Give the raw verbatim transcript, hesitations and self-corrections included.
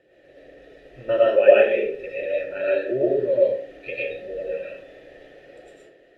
No vale tener mal alguno que ninguno.